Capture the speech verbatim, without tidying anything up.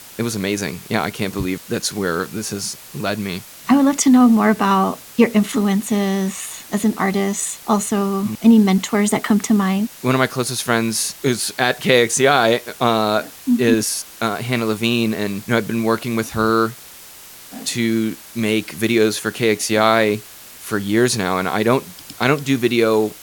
It was amazing. Yeah, I can't believe that's where this has led me. I would love to know more about your influences as an artist. Also, any mentors that come to mind? One of my closest friends who's at K X C I uh, mm-hmm. is uh, Hannah Levine. And you know, I've been working with her to make videos for K X C I for years now. And I don't I don't do video